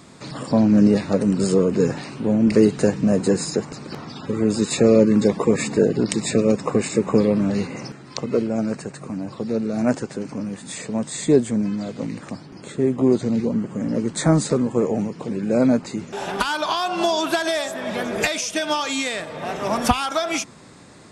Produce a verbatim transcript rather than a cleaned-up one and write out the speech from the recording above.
خامنه‌ای حرومزاده با اون بیت نجست روزی چقدر اینجا کشته، روزی چقدر کشته کرونایی. خدا لعنتت کنه، خدا لعنتتون کنه. شما چیه جون این مردم میخوان؟ کی گورتون گم بکنین؟ اگه چند سال میخوای عمر کنی لعنتی. الان معضل اجتماعیه، فردا میشه